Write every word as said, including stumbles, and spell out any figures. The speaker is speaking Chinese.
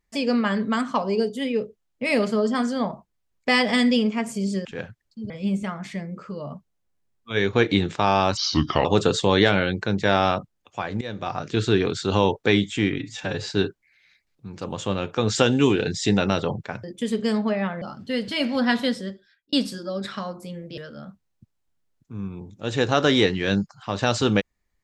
是一个蛮蛮好的一个，就是有因为有时候像这种 bad ending，它其实觉令人印象深刻。会会引发思考，或者说让人更加怀念吧。就是有时候悲剧才是，嗯，怎么说呢，更深入人心的那种感。就是更会让人对这一部它确实一直都超经典的。嗯，而且他的演员好像是没